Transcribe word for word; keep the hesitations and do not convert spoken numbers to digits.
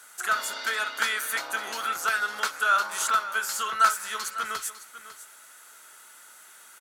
Das ganze B R B fickt im Rudel seine Mutter. Die Schlampe ist so nass, die Jungs benutzen